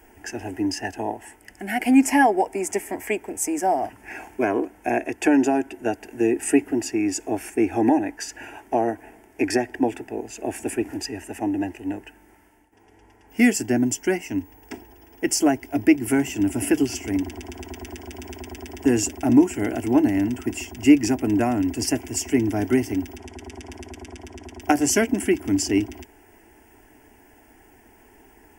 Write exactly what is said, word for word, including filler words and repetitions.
that have been set off. And how can you tell what these different frequencies are? Well, uh, it turns out that the frequencies of the harmonics are exact multiples of the frequency of the fundamental note. Here's a demonstration. It's like a big version of a fiddle string. There's a motor at one end which jigs up and down to set the string vibrating. At a certain frequency,